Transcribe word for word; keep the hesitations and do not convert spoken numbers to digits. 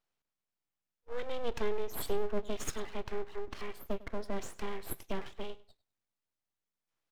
ما نمی‌دانستیم روی صورتم هم تاثیر گذاشته است یا فکر.